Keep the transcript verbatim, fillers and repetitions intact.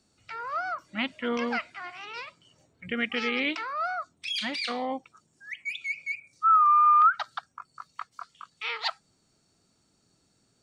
Metro. Metro, Metro रे. Metro.